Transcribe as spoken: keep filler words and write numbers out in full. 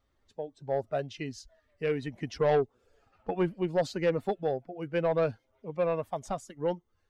spoke to both benches. You know, he's in control. But we've we've lost the game of football. But we've been on a we've been on a fantastic run.